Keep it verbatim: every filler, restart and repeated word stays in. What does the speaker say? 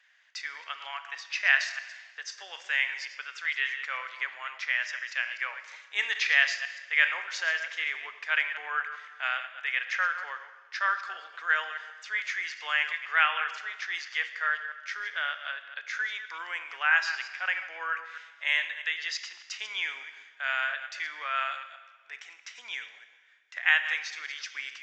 To unlock this chest that's full of things with a three-digit code, you get one chance every time you go. In the chest, they got an oversized Acadia wood cutting board, uh, they got a charcoal, charcoal grill, Three Trees blanket, growler, Three Trees gift card, tree, uh, a, a tree brewing glasses and cutting board, and they just continue uh, to uh, they continue to add things to it each week.